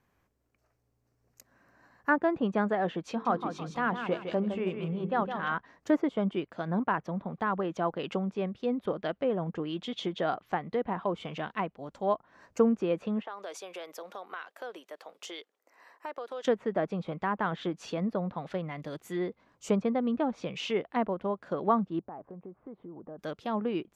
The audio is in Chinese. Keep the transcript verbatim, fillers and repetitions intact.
阿根廷将在二十七号举行大选。根据民意调查，这次选举可能把总统大位交给中间偏左的贝隆主义支持者反对派候选人艾伯托，终结亲商的现任总统马克里的统治。艾伯托这次的竞选搭档是前总统费南德兹。选前的民调显示，艾伯托渴望以百分之四十五的得票率